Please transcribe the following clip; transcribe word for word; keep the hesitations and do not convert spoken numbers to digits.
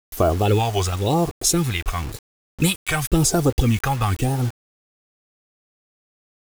faire valoir vos avoirs sans vous les prendre. Mais quand vous pensez à votre premier compte bancaire,